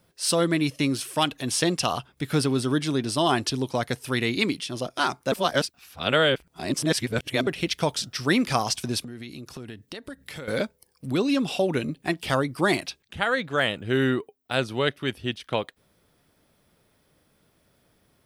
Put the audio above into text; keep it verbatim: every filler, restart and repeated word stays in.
so many things front and center because it was originally designed to look like a three D image. And I was like, ah, that fires. Uh, Hitchcock's dream cast for this movie included Deborah Kerr, William Holden, and Cary Grant. Cary Grant, who has worked with Hitchcock